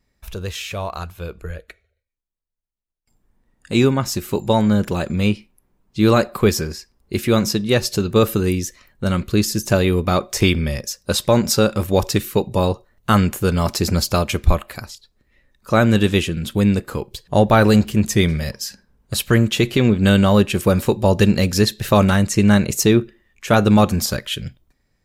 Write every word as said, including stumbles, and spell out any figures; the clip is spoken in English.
after this short advert break. Are you a massive football nerd like me? Do you like quizzes? If you answered yes to the both of these, then I'm pleased to tell you about Teammates, a sponsor of What If Football and the Noughties Nostalgia podcast. Climb the divisions, win the cups, all by linking Teammates. A spring chicken with no knowledge of when football didn't exist before nineteen ninety-two? Try the modern section.